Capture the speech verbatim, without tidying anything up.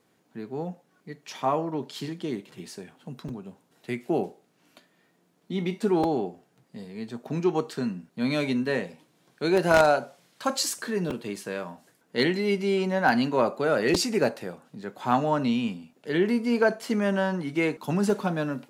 그리고 좌우로 길게 이렇게 돼 있어요. 송풍구도 돼 있고, 이 밑으로 예, 이게 공조 버튼 영역인데 여기가 다 터치 스크린으로 돼 있어요. 엘이디는 아닌 것 같고요. 엘시디 같아요. 이제 광원이 엘이디 같으면은 이게 검은색 화면은